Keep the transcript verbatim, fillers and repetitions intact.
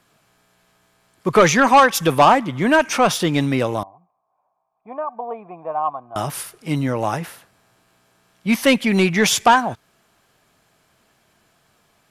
Because your heart's divided. You're not trusting in me alone. You're not believing that I'm enough in your life. You think you need your spouse.